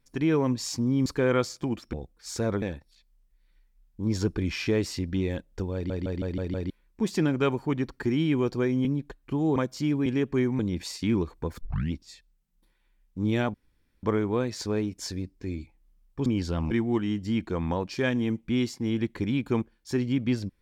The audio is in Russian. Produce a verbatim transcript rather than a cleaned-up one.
стрелом с ним растут в пол. Сорвать. Не запрещай себе творить. Пусть иногда выходит криво, твои никто, мотивы нелепые не в силах повторить. Не обрывай свои цветы. Пусть низом, приволей диком, молчанием, песней или криком среди без